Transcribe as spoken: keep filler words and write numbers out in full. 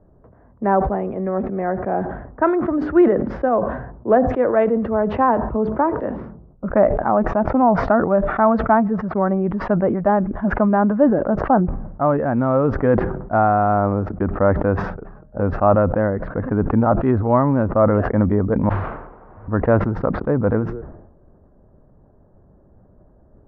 now playing in North America, coming from Sweden. So let's get right into our chat post-practice. Okay, Alex, that's what I'll start with. How was practice this morning? You just said that your dad has come down to visit. That's fun. Oh, yeah, no, it was good. Um, it was a good practice. It was hot out there. I expected it to not be as warm. I thought it was going to be a bit more overcast and stuff today, but it was